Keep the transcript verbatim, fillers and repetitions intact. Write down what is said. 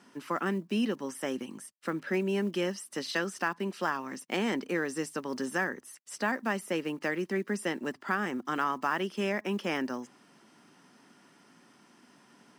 for unbeatable savings. From premium gifts to show-stopping flowers and irresistible desserts, start by saving thirty-three percent with Prime on all body care and candles.